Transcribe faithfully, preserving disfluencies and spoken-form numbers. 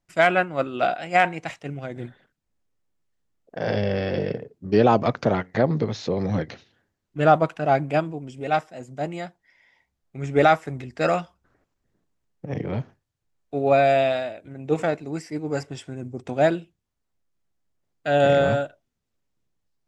فعلا ولا يعني تحت المهاجم؟ آه بيلعب اكتر على الجنب بس هو مهاجم. بيلعب اكتر على الجنب ومش بيلعب في اسبانيا ومش بيلعب في انجلترا ايوه. ومن دفعة لويس فيجو بس مش من البرتغال. ايوه. آه